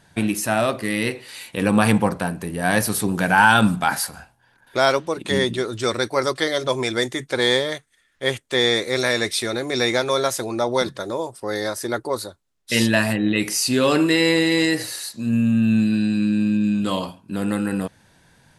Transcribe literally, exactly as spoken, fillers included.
Estabilizado, que es lo más importante, ya eso es un gran paso. Claro, porque Y yo, yo recuerdo que en el dos mil veintitrés, este, en las elecciones, Milei ganó en la segunda vuelta, ¿no? Fue así la cosa. en las elecciones, mm, no, no, no, no, no.